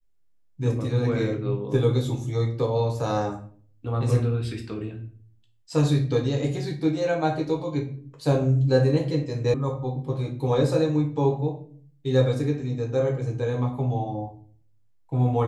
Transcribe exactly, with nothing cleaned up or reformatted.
No del me estilo de que, de lo acuerdo, que sufrió y todo, o sea, no me ese, acuerdo de su historia. o sea, su historia, es que su historia era más que todo porque, o sea, la tienes que entender un poco, porque como ella sale muy poco, y la persona que te la intenta representar es más como, como